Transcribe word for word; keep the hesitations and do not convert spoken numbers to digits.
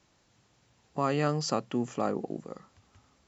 Wayang satu Flyover